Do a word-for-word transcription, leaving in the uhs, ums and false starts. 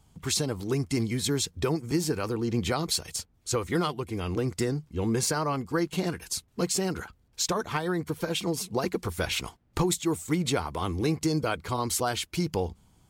percent of LinkedIn users don't visit other leading job sites. So if you're not looking on LinkedIn, you'll miss out on great candidates like Sandra. Start hiring professionals like a professional. Post your free job on linkedin dot com slash people